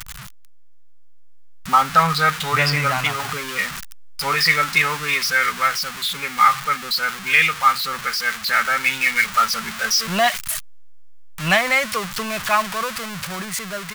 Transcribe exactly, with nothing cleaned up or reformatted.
मानता हूँ सर, थोड़ी सी गलती हो गई है, थोड़ी सी गलती हो गई है सर, बस अब उसके लिए माफ कर दो सर। ले लो पाँच सौ रुपये सर, ज़्यादा नहीं है मेरे पास अभी पैसे। नहीं नहीं नहीं तो तुम एक काम करो, तुम थोड़ी सी गलती